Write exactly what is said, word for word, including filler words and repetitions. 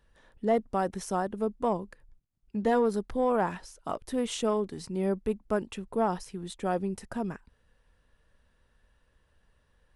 led by the side of a bog. There was a poor ass up to his shoulders near a big bunch of grass he was striving to come at.